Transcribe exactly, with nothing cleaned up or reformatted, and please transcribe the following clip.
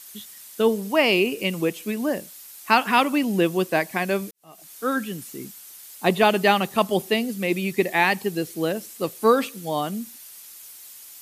the way in which we live. How, how do we live with that kind of uh, urgency? I jotted down a couple things maybe you could add to this list. The first one